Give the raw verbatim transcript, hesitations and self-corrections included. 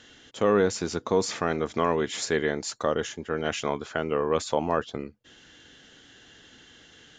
Torres is a close friend of Norwich City and Scottish international defender Russell Martin.